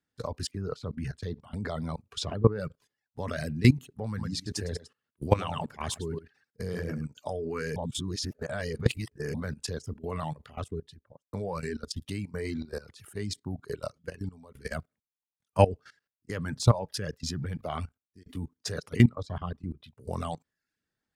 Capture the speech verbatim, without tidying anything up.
og beskeder, som vi har talt mange gange om på Cyberware, hvor der er en link, hvor man lige skal taste brugernavn og password. Øhm, og øh, om så hvis det er vigtigt, øh, man taster brugernavn og password til PostNord, eller til Gmail, eller til Facebook, eller hvad det nu måtte være. Og jamen, så optager de simpelthen bare det, du taster ind, og så har de jo dit brugernavn